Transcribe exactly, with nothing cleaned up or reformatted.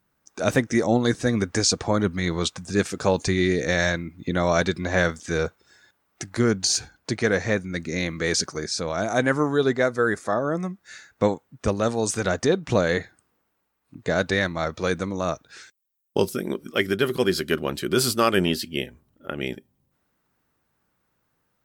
I think the only thing that disappointed me was the difficulty, and you know, I didn't have the the goods to get ahead in the game, basically. So I, I never really got very far on them, but the levels that I did play, goddamn, I played them a lot. Well, the thing, like the difficulty is a good one too. This is not an easy game. I mean,